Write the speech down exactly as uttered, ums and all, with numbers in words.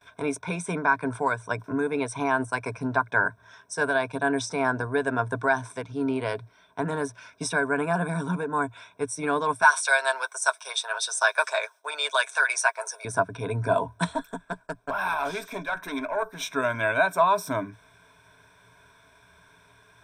and he's pacing back and forth, like moving his hands like a conductor, so that I could understand the rhythm of the breath that he needed. And then as he started running out of air a little bit more, it's, you know, a little faster. And then with the suffocation, it was just like, okay, we need like thirty seconds of you suffocating, go. Wow, he's conducting an orchestra in there. That's awesome.